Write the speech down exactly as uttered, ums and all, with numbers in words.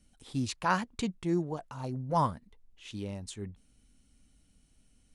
"He's got to do what I want," she answered.